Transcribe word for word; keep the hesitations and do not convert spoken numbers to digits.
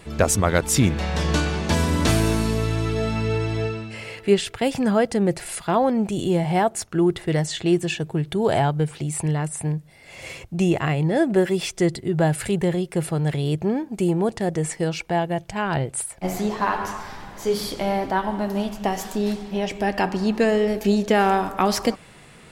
das Magazin. Wir sprechen heute mit Frauen, die ihr Herzblut für das schlesische Kulturerbe fließen lassen. Die eine berichtet über Friederike von Reden, die Mutter des Hirschberger Tals. Sie hat sich äh, darum bemüht, dass die Hirschberger Bibel wieder ausgeteilt